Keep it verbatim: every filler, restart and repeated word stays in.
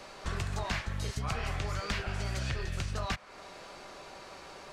It's a camp for the ladies and the superstar.